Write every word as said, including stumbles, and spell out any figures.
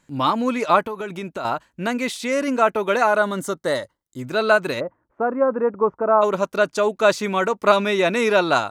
ಮಾಮೂಲಿ ಆಟೋಗಳ್ಗಿಂತ ನಂಗೆ ಶೇರಿಂಗ್ ಆಟೋಗಳೇ ಆರಾಮನ್ಸತ್ತೆ. ಇದ್ರಲ್ಲಾದ್ರೆ ಸರ್ಯಾದ್ ರೇಟ್ಗೋಸ್ಕರ ಅವ್ರ್ ಹತ್ರ ಚೌಕಾಶಿ ಮಾಡೋ ಪ್ರಮೇಯನೇ ಇರಲ್ಲ.